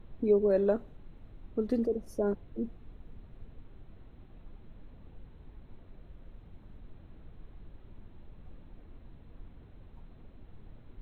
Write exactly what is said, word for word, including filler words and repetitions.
io quella. Molto interessante.